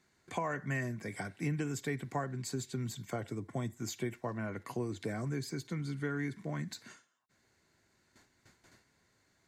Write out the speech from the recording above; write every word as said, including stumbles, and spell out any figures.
Department. They got into the State Department systems, in fact, to the point that the State Department had to close down their systems at various points.